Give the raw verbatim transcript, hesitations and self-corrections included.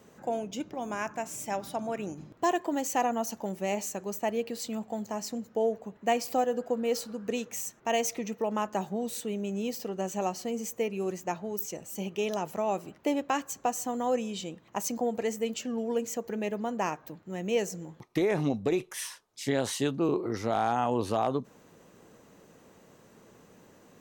com o diplomata Celso Amorim. Para começar a nossa conversa, gostaria que o senhor contasse um pouco da história do começo do BRICS. Parece que o diplomata russo e ministro das Relações Exteriores da Rússia, Sergei Lavrov, teve participação na origem, assim como o presidente Lula em seu primeiro mandato, não é mesmo? O termo BRICS tinha sido já usado